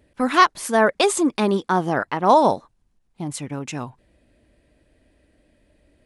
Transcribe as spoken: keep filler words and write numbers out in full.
"Perhaps there isn't any other at all," answered Ojo.